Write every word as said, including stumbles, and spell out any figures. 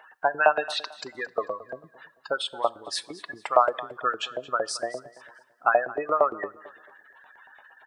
I managed to get below him, touched one of his feet, and tried to encourage him by saying, "I am below you."